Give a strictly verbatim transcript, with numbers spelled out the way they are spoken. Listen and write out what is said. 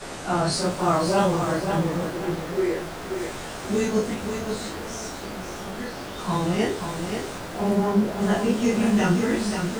uh, so far along our career. We will think we will call in, call in. Um, let me give you numbers. numbers.